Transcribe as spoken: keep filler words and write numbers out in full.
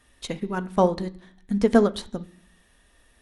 Jehu unfolded and developed them.